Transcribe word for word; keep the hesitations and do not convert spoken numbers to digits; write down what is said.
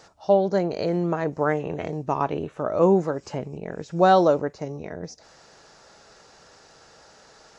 holding in my brain and body for over ten years, well over ten years.